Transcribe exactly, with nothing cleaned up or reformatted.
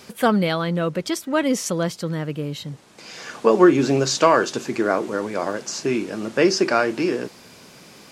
Thumbnail, I know, but just what is celestial navigation? Well, we're using the stars to figure out where we are at sea, and the basic idea